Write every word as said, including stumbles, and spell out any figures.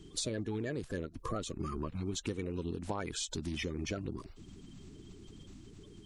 say I'm doing anything at the present moment. I was giving a little advice to these young gentlemen.